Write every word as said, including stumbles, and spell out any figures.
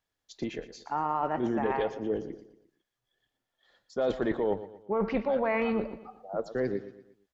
It's t-shirts. Oh, that's it was ridiculous in jerseys. So that was pretty cool. Were people wearing? That's crazy.